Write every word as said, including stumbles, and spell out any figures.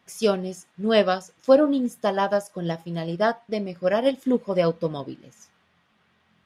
secciones nuevas fueron instaladas con la finalidad de mejorar el flujo de automóviles.